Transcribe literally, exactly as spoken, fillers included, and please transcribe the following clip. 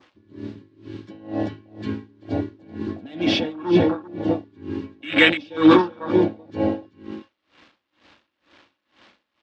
Nem is Európa, igenis Európa.